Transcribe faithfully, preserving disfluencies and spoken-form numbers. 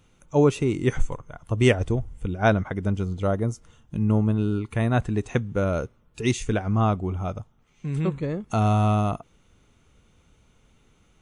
أول شيء يحفر طبيعته في العالم حق Dungeons and Dragons إنه من الكائنات اللي تحب تعيش في الأعماق والهذا. أوكي. آه